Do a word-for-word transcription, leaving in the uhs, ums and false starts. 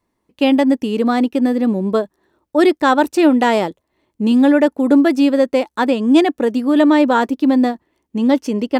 ക്കേണ്ടെന്ന് തീരുമാനിക്കുന്നതിന് മുമ്പ് ഒരു കവർച്ചയുണ്ടായാൽ നിങ്ങളുടെ കുടുംബജീവിതത്തെ അത് എങ്ങനെ പ്രതികൂലമായി ബാധിക്കുമെന്ന് നിങ്ങൾ ചിന്തിക്കണം.